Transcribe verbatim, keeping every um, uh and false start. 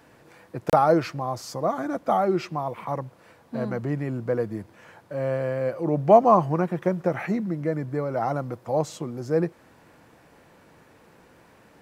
التعايش مع الصراع، هنا التعايش مع الحرب مم. ما بين البلدين. آه ربما هناك كان ترحيب من جانب دول العالم بالتوصل لذلك.